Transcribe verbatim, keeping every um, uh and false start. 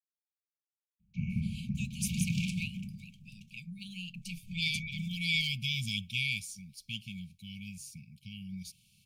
But this was a great, great book. A really different. And, and one of the ideas, I guess, and speaking of God is following this